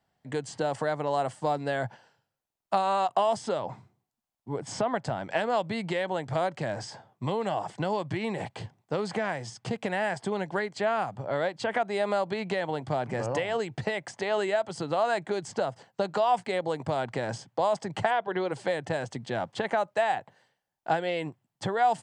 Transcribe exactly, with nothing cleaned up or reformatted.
Good stuff. We're having a lot of fun there. Uh, also, it's summertime. M L B Gambling Podcast. Moonoff, Noah Beanick. Those guys kicking ass, doing a great job. All right. Check out the M L B Gambling Podcast. Oh. Daily picks, daily episodes, all that good stuff. The Golf Gambling Podcast. Boston Capper doing a fantastic job. Check out that. I mean, Terrell